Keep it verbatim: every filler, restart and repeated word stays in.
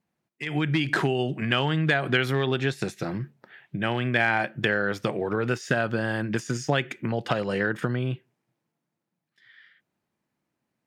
it would be cool knowing that there's a religious system, knowing that there's the Order of the Seven. This is like multi-layered for me.